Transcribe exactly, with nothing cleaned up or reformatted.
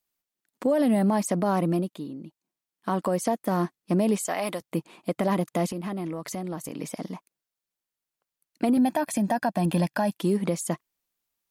Puolen yön maissa baari meni kiinni. Alkoi sataa ja Melissa ehdotti, että lähdettäisiin hänen luokseen lasilliselle. Menimme taksin takapenkille kaikki yhdessä